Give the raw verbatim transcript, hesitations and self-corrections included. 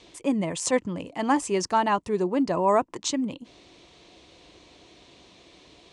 He's in there, certainly, unless he has gone out through the window or up the chimney.